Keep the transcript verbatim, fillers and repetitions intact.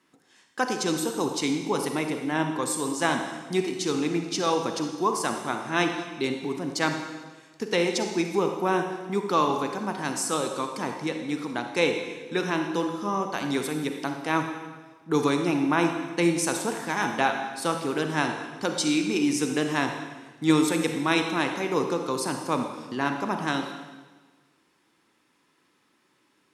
Các thị trường xuất khẩu chính của dệt may Việt Nam có xu hướng giảm như thị trường Liên minh châu và Trung Quốc giảm khoảng hai đến bốn phần trăm. Thực tế trong quý vừa qua, nhu cầu về các mặt hàng sợi có cải thiện nhưng không đáng kể, lượng hàng tồn kho tại nhiều doanh nghiệp tăng cao. Đối với ngành may, tên sản xuất khá ảm đạm do thiếu đơn hàng, thậm chí bị dừng đơn hàng. Nhiều doanh nghiệp may phải thay đổi cơ cấu sản phẩm, làm các mặt hàng